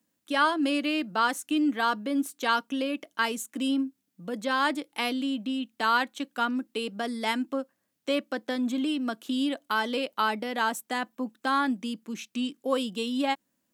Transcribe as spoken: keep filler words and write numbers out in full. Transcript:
क्या मेरे Baskin Robbins chocolate ice cream, Bajaj LED torch cum table lamp ते पतंजलि मखीर आह्ले आर्डर आस्तै भुगतान दी पुश्टि होई गेई ऐ ?